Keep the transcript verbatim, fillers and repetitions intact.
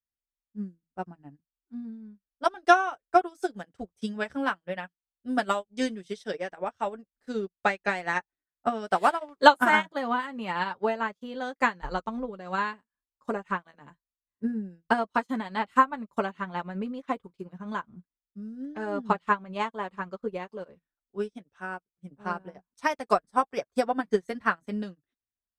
อืม ประมาณนั้น อืม แล้วมันก็ ก็รู้สึกเหมือนถูกทิ้งไว้ข้างหลังด้วยนะ เหมือนเรายืนอยู่เฉย ๆ อะ แต่ว่าเขาคือไปไกลแล้ว เออ แต่ว่าเรา เราอแทรา กๆ เลยว่าอันเนี้ย เวลาที่เลิกกันน่ะ เราต้องรู้เลยว่าคนละทางแล้วนะ อืม เออ เพราะฉะนั้นน่ะ ถ้ามันคนละทางแล้ว มันไม่มีใครถูกทิ้งไว้ข้างหลัง อืเออ พอม ทางมันแยกแล้ว ทางก็คือแยกเลย อุ๊ย เห็นภาพ เห็นภาพเลยอเออ ะ ใช่ แต่ก่อนชอบเปรียบเทียบว่ามันคือเส้นทางเส้นหนึ่ง